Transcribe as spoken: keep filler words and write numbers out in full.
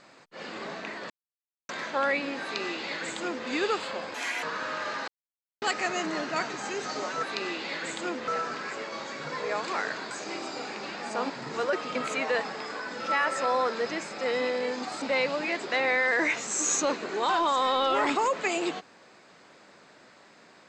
Crazy. It's so beautiful. Like I'm in the Doctor Seuss book. So we are. Some, but look, you can see the castle in the distance. Someday we'll get there. So long. We're hoping.